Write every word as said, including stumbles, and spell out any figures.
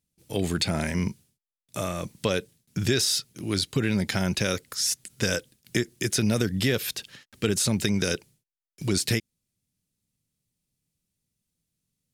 over time. Uh, but this was put in the context that it, it's another gift, but it's something that was taken.